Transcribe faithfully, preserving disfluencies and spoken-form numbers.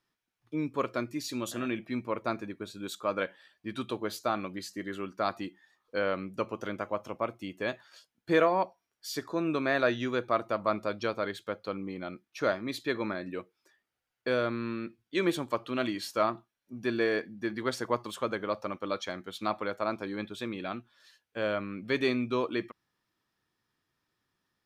importantissimo, se non il più importante di queste due squadre di tutto quest'anno, visti i risultati ehm, dopo trentaquattro partite, però secondo me la Juve parte avvantaggiata rispetto al Milan. Cioè, mi spiego meglio. Um, io mi sono fatto una lista delle, de, di queste quattro squadre che lottano per la Champions, Napoli, Atalanta, Juventus e Milan, um, vedendo le